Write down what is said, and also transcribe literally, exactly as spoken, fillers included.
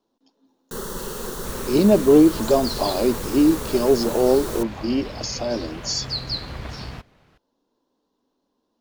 In a brief gunfight, he kills all of the assailants.